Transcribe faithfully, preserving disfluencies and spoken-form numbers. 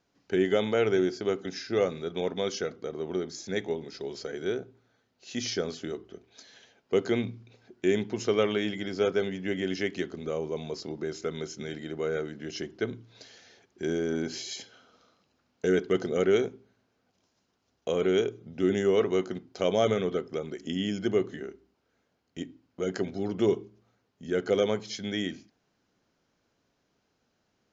Peygamber devesi bakın şu anda normal şartlarda burada bir sinek olmuş olsaydı hiç şansı yoktu. Bakın empusalarla ilgili zaten video gelecek yakında, avlanması, bu beslenmesine ilgili bayağı video çektim. Ee, evet bakın arı, arı dönüyor, bakın tamamen odaklandı, eğildi bakıyor. E, bakın vurdu, yakalamak için değil.